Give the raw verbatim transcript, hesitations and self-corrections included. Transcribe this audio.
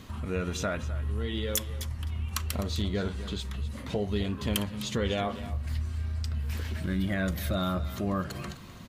The other side. The radio. Obviously, you got to just pull the antenna straight out. And then you have uh, four